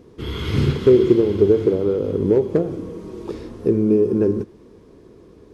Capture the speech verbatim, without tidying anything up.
تخيل كده وانت داخل على الموقع ان انك